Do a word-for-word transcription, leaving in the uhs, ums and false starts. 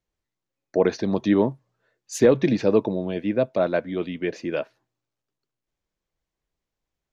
Por este motivo, se ha utilizado como medida para la biodiversidad.